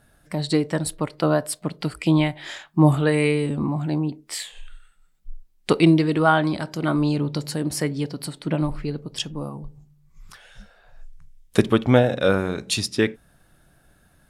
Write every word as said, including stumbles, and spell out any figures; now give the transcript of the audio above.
Každý ten sportovec, sportovkyně mohli, mohli mít to individuální a to na míru, to, co jim sedí a to, co v tu danou chvíli potřebujou. Teď pojďme čistě